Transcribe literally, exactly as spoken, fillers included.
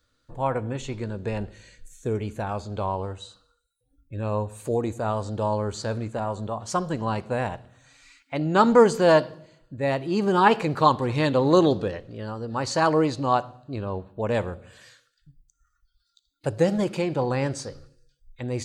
part of Michigan have been thirty thousand dollars, you know, forty thousand dollars, seventy thousand dollars, something like that. And numbers that that even I can comprehend a little bit, you know, that my salary's not, you know, whatever. But then they came to Lansing, and they